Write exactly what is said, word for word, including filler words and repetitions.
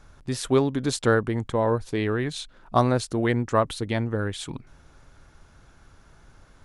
This will be disturbing to our theories unless the wind drops again very soon.